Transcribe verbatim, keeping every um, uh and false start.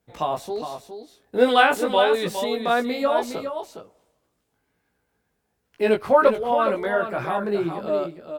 apostles, apostles. And then last and of all, he was seen by me also. also. In a court in of a law court in America, law in America, how many, how many uh,